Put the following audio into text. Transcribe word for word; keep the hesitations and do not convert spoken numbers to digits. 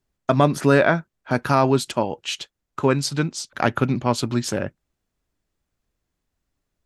A month later, her car was torched. Coincidence? I couldn't possibly say.